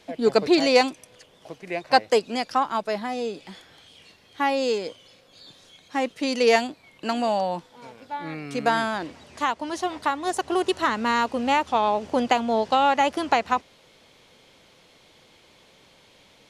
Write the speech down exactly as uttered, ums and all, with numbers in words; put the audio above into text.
อยู่กับพี่เลี้ยงพี่เลี้ยงกระติกเนี่ยเขาเอาไปให้ให้ให้พี่เลี้ยงน้องโมที่บ้านค่ะคุณผู้ชมคะเมื่อสักครู่ที่ผ่านมาคุณแม่ของคุณแตงโมก็ได้ขึ้นไปพัก